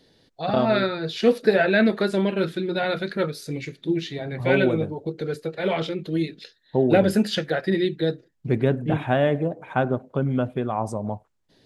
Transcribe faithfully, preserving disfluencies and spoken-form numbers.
اه شفت اعلانه كذا مره الفيلم ده على فكره، بس ما شفتوش يعني فعلا. هو انا ده. ب- كنت بستثقله عشان طويل. هو لا ده بس انت شجعتني ليه بجد. بجد مم. حاجة حاجة قمة في العظمة.